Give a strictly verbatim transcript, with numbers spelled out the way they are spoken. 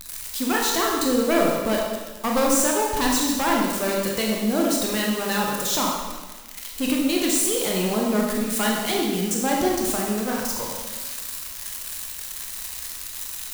He rushed out into the road, but although several passers-by declared that they had noticed a man run out of the shop, he could neither see anyone nor could he find any means of identifying the rascal.